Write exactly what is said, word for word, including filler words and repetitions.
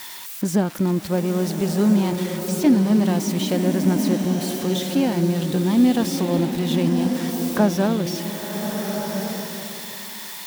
За окном творилось безумие, стены номера освещали разноцветные вспышки, а между нами росло напряжение. Казалось,